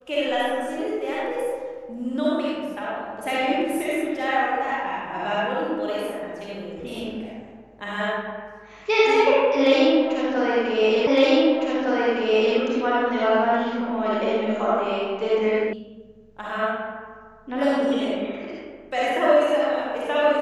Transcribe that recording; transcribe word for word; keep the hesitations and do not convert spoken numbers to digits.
que las canciones de antes no me gustaban. O sea, yo empecé a escuchar ahora a, a Bad Bunny por esa canción electrónica. Ajá. Sí, sí, leí mucho esto de que, leí mucho esto de que el último álbum de Bad Bunny es como el, el mejor de, de, de... Ajá. No lo escuché. Pero está buenísimo, está